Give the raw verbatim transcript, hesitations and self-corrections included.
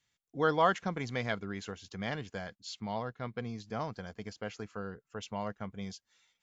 where large companies may have the resources to manage that, smaller companies don't. And I think especially for for smaller companies,